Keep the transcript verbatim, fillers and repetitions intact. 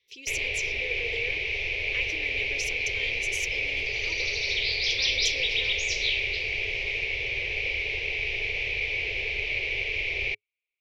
few cents here or there. I can remember sometimes spending an hour trying to account.